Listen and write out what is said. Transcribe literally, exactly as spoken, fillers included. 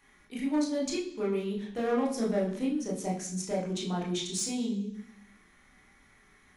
If you want an antiquary, there are lots of um, things at Saxe instead which you might wish to see.